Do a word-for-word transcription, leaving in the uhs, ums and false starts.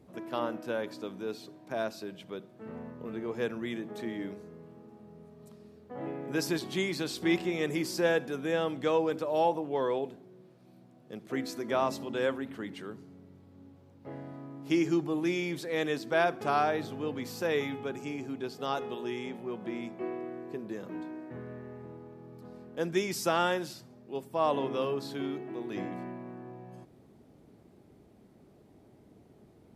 the context of this passage, but I wanted to go ahead and read it to you. This is Jesus speaking, and he said to them, "Go into all the world and preach the gospel to every creature. He who believes and is baptized will be saved, but he who does not believe will be condemned. And these signs will follow those who believe.